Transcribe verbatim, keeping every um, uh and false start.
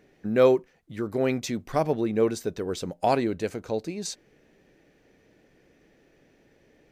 Note, you're going to probably notice that there were some audio difficulties.